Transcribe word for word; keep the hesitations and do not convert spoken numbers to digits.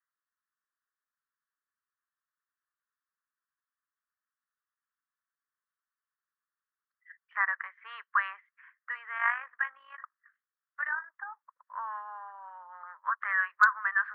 Claro que sí, pues, ¿tu idea es venir pronto o, o te doy más o menos